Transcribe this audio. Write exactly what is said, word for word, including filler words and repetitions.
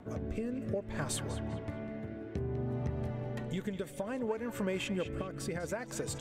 a PIN or password. You can define what information your proxy has access